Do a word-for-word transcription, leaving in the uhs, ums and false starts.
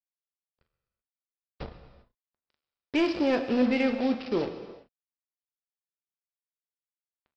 Песня «На берегу Чу».